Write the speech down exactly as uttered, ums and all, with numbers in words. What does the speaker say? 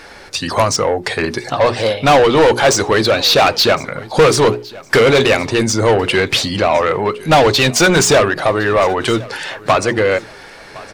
体况是 OK 的 ，OK。那我如果开始回转下降了，或者是我隔了两天之后，我觉得疲劳了，我那我今天真的是要 recovery ride， 我就把这个